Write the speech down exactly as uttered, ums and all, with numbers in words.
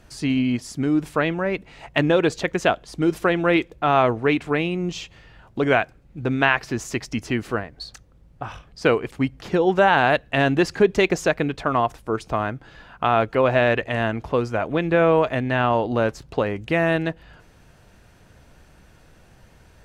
See smooth frame rate, and notice, check this out, smooth frame rate, uh, rate range, look at that, the max is sixty-two frames. Ah. So if we kill that, and this could take a second to turn off the first time, uh, go ahead and close that window, and now let's play again.